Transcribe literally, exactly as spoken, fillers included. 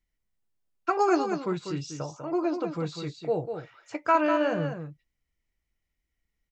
한국에서도 볼 수 있어. 한국에서도 볼 수 있고 색깔은